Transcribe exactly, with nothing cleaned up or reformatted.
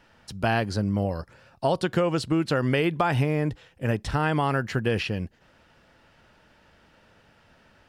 bags, and more. Alta-Covas boots are made by hand in a time-honored tradition.